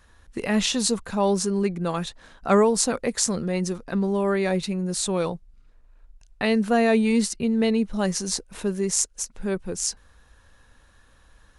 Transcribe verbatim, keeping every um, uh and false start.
The ashes of coals and lignite are also excellent means of ameliorating the soil, and they are used in many places for this purpose.